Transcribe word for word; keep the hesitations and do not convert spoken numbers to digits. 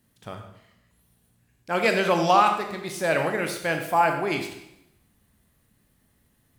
Time. Now again, there's a lot that can be said, and we're going to spend five weeks